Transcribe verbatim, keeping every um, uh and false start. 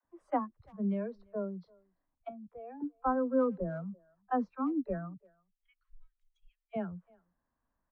sack to the nearest village, and there bought a wheelbarrow, a strong barrel, and a quantity of nails.